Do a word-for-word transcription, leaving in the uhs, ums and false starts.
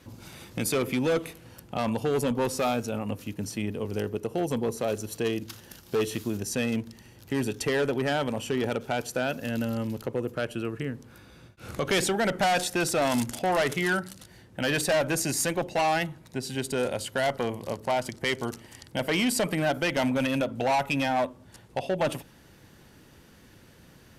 And so if you look, um, the holes on both sides, I don't know if you can see it over there, but the holes on both sides have stayed basically the same. Here's a tear that we have, and I'll show you how to patch that, and um, a couple other patches over here. Okay, so we're going to patch this um, hole right here, and I just have, this is single ply. This is just a, a scrap of, of plastic paper. Now if I use something that big, I'm going to end up blocking out a whole bunch of